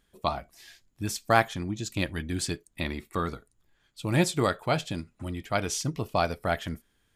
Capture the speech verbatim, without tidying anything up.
five. This fraction, we just can't reduce it any further. So in answer to our question, when you try to simplify the fraction